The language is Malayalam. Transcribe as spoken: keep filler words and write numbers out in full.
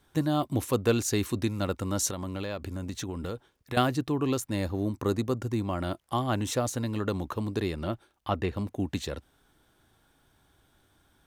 ലഫ്തന മുഫദ്ദൽ സെയ്ഫുദ്ദീൻ നടത്തുന്ന ശ്രമങ്ങളെ അഭിനന്ദിച്ചുകൊണ്ട് രാജ്യത്തോടുള്ള സ്നേഹവും പ്രതിബദ്ധതയുമാണ് ആ അനുശാസനങ്ങളുടെ മുഖമുദ്രയെന്ന് അദ്ദേഹം കൂട്ടിച്ചേർത്തു.